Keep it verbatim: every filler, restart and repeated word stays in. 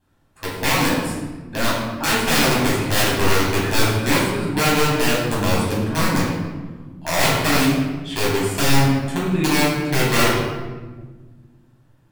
Performance. Now, I suppose the category because this is rather than the most in common. All three share the same two-liter turbo